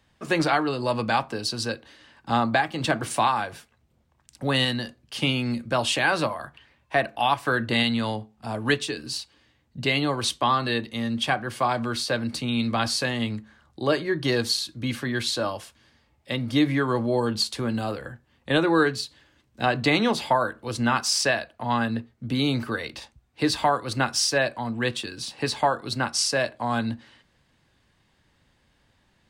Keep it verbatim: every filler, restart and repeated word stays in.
The things I really love about this is that um, back in chapter five, when King Belshazzar had offered Daniel uh, riches, Daniel responded in chapter five, verse seventeen by saying, "Let your gifts be for yourself and give your rewards to another." In other words, uh, Daniel's heart was not set on being great. His heart was not set on riches. His heart was not set on